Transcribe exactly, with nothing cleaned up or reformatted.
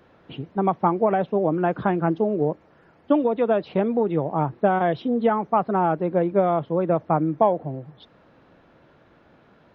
那么反过来说，我们来看一看中国。中国就在前不久啊，在新疆发生了这个一个所谓的反暴恐